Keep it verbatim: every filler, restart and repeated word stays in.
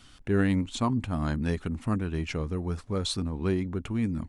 During some time they confronted each other with less than a league between them.